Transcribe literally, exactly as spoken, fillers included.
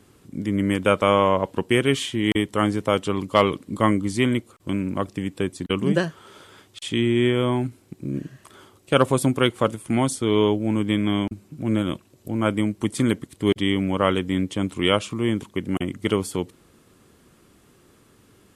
din imediata apropiere și tranzita acel gang zilnic în activitățile lui. Da. Și chiar a fost un proiect foarte frumos, unul din, une, una din puținele picturi murale din centrul Iașului, pentru că e mai greu să